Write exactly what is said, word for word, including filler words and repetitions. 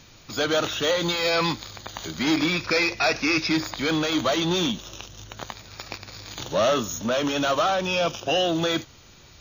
Завершением Великой Отечественной войны, вознаменование полной